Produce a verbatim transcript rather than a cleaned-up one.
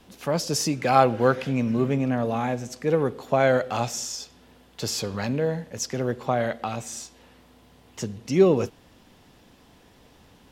for us to see God working and moving in our lives, it's going to require us to surrender. It's going to require us to deal with